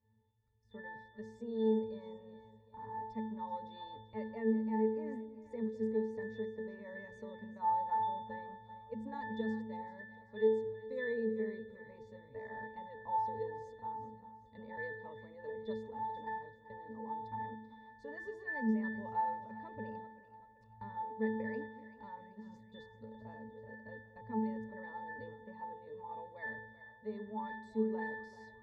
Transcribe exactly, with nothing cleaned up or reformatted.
sort of the scene in uh, technology, and, and, and it is San Francisco-centric, the Bay Area, Silicon Valley, that whole thing. It's not just there, but it's very, very pervasive there, and it also is um, an area of California that I just left and I have been in a long time. So this is an example of a company, um, Rentberry. Um, this is just a, a, a company that's been around, and they, they have a new model where they want to let